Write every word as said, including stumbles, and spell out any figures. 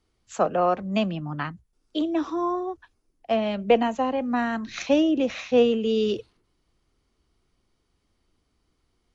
سالار نمیمونن. اینها به نظر من خیلی خیلی